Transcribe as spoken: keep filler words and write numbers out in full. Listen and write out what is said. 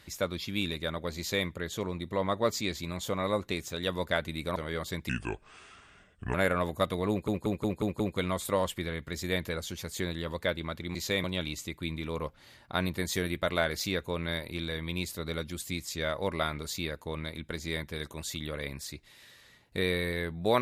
di stato civile che hanno quasi sempre solo un diploma qualsiasi non sono all'altezza. Gli avvocati dicono, come abbiamo sentito, non era un avvocato qualunque, comunque, comunque, comunque il nostro ospite è il presidente dell'Associazione degli Avvocati Matrimonialisti e quindi loro hanno intenzione di parlare sia con il Ministro della Giustizia Orlando sia con il Presidente del Consiglio Renzi. Eh, buona